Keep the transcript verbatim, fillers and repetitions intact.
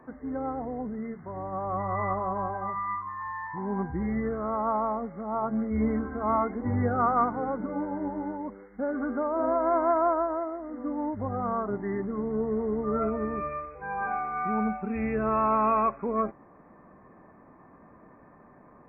Siamo viva, un dia mi agriado, el dado bardilu, un priaco